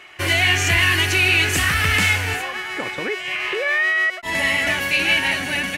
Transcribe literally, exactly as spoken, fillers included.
There's energy inside. Go on, Tommy. Yeah.